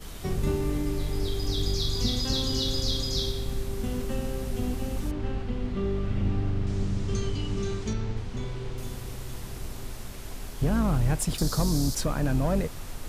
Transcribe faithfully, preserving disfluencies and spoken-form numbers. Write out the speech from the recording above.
Ja, herzlich willkommen zu einer neuen